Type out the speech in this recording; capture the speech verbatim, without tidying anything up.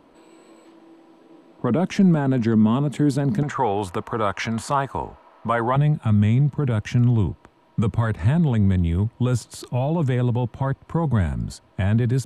Production Manager monitors and controls the production cycle by running a main production loop. The part handling menu lists all available part programs, and it is